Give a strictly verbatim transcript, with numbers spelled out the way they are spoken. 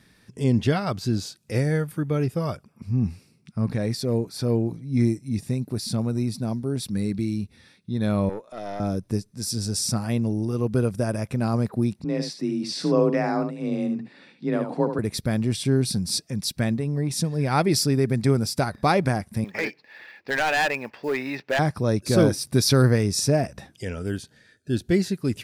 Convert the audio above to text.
in jobs as everybody thought. Hmm. Okay, so so you you think with some of these numbers, maybe, you know, uh, this this is a sign a little bit of that economic weakness, the slowdown in, you know, corporate expenditures and and spending recently. Obviously, they've been doing the stock buyback thing. Hey, they're not adding employees back like so, uh, the surveys said. You know, there's there's basically